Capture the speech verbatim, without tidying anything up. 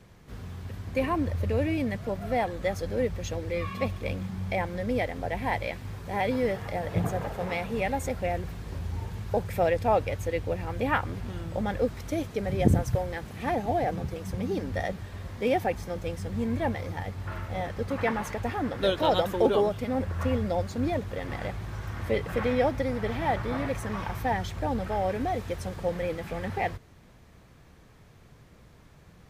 till handen. För då är du inne på väldigt, alltså då är det personlig utveckling ännu mer än vad det här är. Det här är ju ett, ett sätt att få med hela sig själv och företaget så det går hand i hand. Mm. Och man upptäcker med resans gång att här har jag någonting som är hinder. Det är faktiskt någonting som hindrar mig här. Eh, då tycker jag man ska ta hand om det, ta dem och gå till någon, till någon som hjälper en med det. För, för det jag driver här, det är ju liksom affärsplan och varumärket som kommer inifrån en själv.